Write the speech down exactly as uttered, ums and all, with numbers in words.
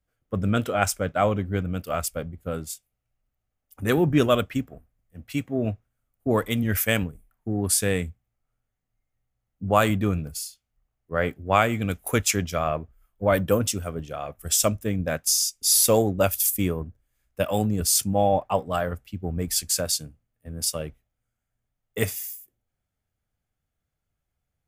But the mental aspect, I would agree on the mental aspect, because there will be a lot of people and people who are in your family who will say, why are you doing this? Right? Why are you going to quit your job? Why don't you have a job for something that's so left field that only a small outlier of people make success in? And it's like, if